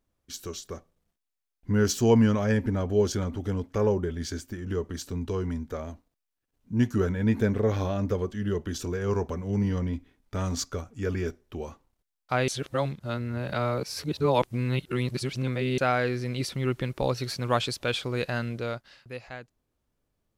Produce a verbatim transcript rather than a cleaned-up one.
Myös Suomi on aiempina vuosina tukenut taloudellisesti yliopiston toimintaa. Nykyään eniten rahaa antavat yliopistolle Euroopan unioni, Tanska ja Liettua. I from an uh, in Eastern European politics in Russia especially, and uh, they had